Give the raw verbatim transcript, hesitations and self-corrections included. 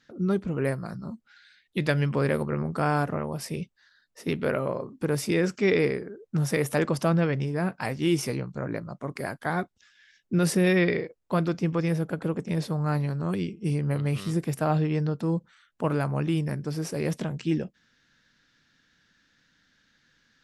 no hay problema, ¿no? Yo también podría comprarme un carro o algo así. Sí, pero, pero si es que, no sé, está al costado de una avenida, allí sí hay un problema, porque acá, no sé cuánto tiempo tienes acá, creo que tienes un año, ¿no? Y, y me, me Ujú. dijiste que estabas viviendo tú por La Molina, entonces allá es tranquilo.